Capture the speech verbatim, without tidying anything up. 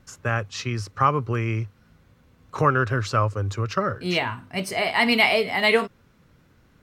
that she's probably cornered herself into a charge. Yeah. It's, I mean, I, and I don't